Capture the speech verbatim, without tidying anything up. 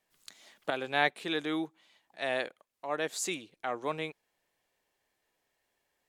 Ballina Killaloo uh, R F C are running